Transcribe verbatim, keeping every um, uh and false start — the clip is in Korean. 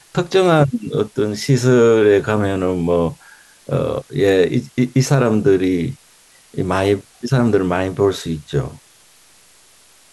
특정한 어떤 시설에 가면은 뭐 어, 예, 이, 이, 이 사람들이 이 많이 이 사람들을 많이 볼 수 있죠.